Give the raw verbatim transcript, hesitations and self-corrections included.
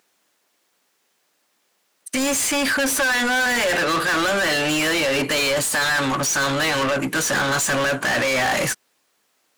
Sí, sí, justo vengo de recogerlos del nido y ahorita ya están almorzando y en un ratito se van a hacer la tarea. Es